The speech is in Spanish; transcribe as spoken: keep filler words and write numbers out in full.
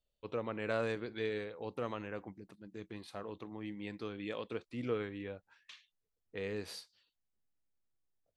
otra manera de, de- otra manera completamente de pensar, otro movimiento de vida, otro estilo de vida. Es